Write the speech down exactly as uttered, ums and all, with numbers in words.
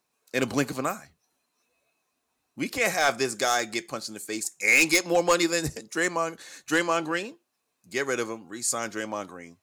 in a blink of an eye. We can't have this guy get punched in the face and get more money than Draymond, Draymond Green. Get rid of him. Re-sign Draymond Green.